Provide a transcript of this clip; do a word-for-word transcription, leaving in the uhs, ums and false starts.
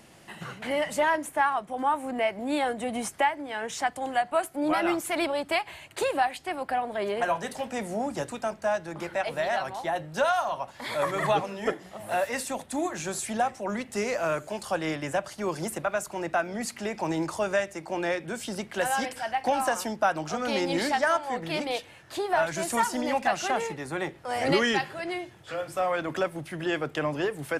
Jérém Starr, pour moi, vous n'êtes ni un dieu du stade, ni un chaton de la poste, ni voilà. même une célébrité. Qui va acheter vos calendriers? Alors détrompez-vous, il y a tout un tas de gays pervers qui adorent euh, me voir nu. Euh, et surtout, je suis là pour lutter euh, contre les, les a priori. C'est pas parce qu'on n'est pas musclé, qu'on est une crevette et qu'on est de physique classique ah qu'on ne s'assume pas. Donc je okay, me mets nu, il y a un public. Okay, mais... Qui va euh, je suis ça, aussi mignon qu'un chat, je suis désolé. Ouais. Louis, pas connu. Jérém Starr, ouais, donc là, vous publiez votre calendrier, vous faites